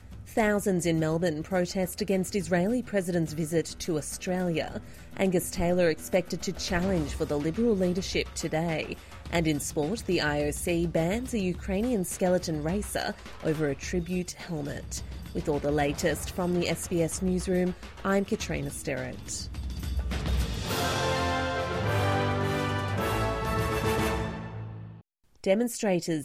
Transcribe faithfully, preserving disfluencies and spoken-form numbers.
Thousands in Melbourne protest against Israeli President's visit to Australia. Angus Taylor expected to challenge for the Liberal leadership today. And in sport, the I O C bans a Ukrainian skeleton racer over a tribute helmet. With all the latest from the S B S Newsroom, I'm Katrina Sterrett. Demonstrators